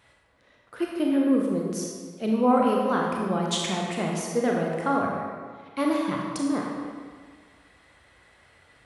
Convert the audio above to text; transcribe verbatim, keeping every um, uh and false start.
Quick in her movements, and wore a black and white striped dress with a red collar, and a hat to match.